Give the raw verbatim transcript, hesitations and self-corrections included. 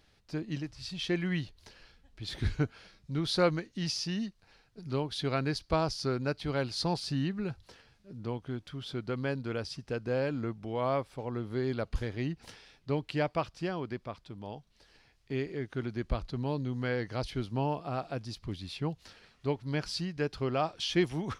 il est ici chez lui, puisque nous sommes ici donc sur un espace naturel sensible, donc tout ce domaine de la citadelle, le bois, Fort-Levé, la prairie, donc qui appartient au département et que le département nous met gracieusement à, à disposition. Donc merci d'être là chez vous